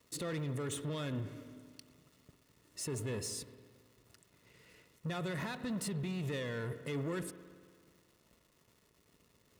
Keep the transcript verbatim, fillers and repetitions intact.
starting in verse one, says this. Now there happened to be there a worth